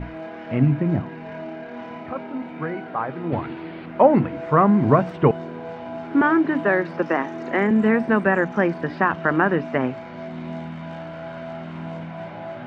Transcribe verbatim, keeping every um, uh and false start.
anything else. Custom Spray five in one. Only from Rust-Oleum. Mom deserves the best, and there's no better place to shop for Mother's Day